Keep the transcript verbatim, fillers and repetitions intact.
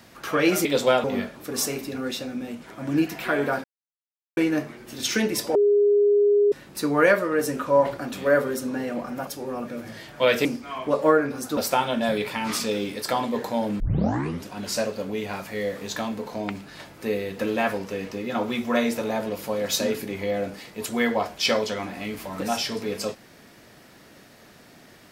praising as well yeah. for the safety in Irish M M A, and we need to carry that to the Trinity Sport, to wherever it is in Cork and to wherever it is in Mayo, and that's what we're all about here. Well, I think what Ireland has done. The standard now, you can say it's going to become, and the setup that we have here is going to become the the level. The, the you know we've raised the level of fire safety here, and it's where what shows are going to aim for, and that should be it's up.